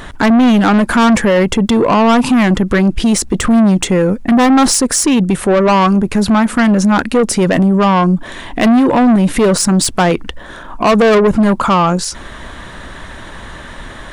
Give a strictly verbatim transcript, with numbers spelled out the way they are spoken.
I mean, on the contrary, to do all I can to bring peace between you two, and I must succeed before long, because my friend is not guilty of any wrong, and you only feel some spite, although with no cause.